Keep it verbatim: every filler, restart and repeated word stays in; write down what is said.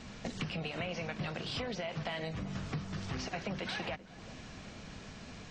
it can be amazing, but if nobody hears it, then, so I think that she gets